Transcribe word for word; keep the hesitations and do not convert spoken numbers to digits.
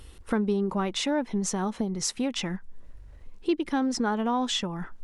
From being quite sure of himself and his future, he becomes not at all sure